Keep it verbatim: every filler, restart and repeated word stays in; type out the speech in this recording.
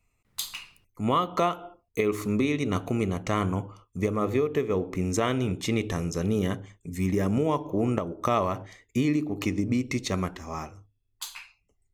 Mwaka elfu mbili na kumi na tano, vyama vyote vya upinzani nchini Tanzania viliamua kuunda Ukawa ili kukidhibiti chama tawala.